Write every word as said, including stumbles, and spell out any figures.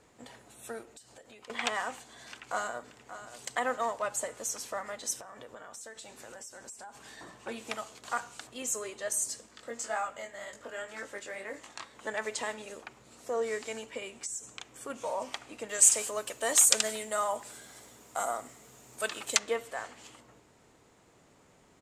fruit that you can have. Um, uh, I don't know what website this is from, I just found it when I was searching for this sort of stuff. But you can uh, easily just print it out and then put it on your refrigerator. Then every time you fill your guinea pig's food bowl, you can just take a look at this, and then you know um, what you can give them.